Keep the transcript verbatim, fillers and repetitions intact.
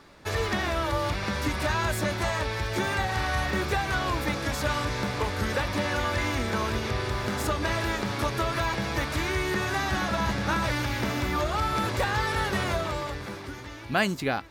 毎日が